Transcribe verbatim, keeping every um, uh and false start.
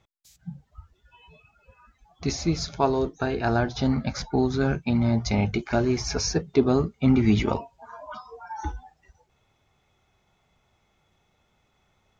This is followed by allergen exposure in a genetically susceptible individual.